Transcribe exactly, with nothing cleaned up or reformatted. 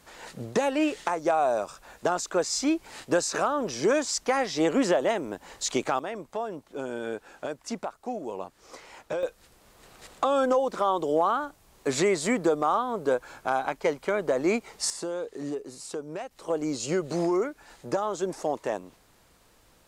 d'aller ailleurs. Dans ce cas-ci, de se rendre jusqu'à Jérusalem, ce qui est quand même pas une, euh, un petit parcours, là. Euh, un autre endroit, Jésus demande à, à quelqu'un d'aller se, se mettre les yeux boueux dans une fontaine.